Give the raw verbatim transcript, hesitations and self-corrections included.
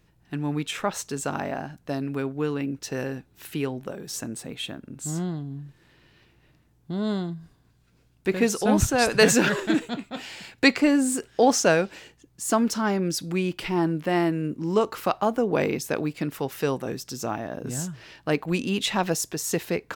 And when we trust desire, then we're willing to feel those sensations. Mm. Mm. Because there's also so there's because also sometimes we can then look for other ways that we can fulfill those desires. Yeah. Like we each have a specific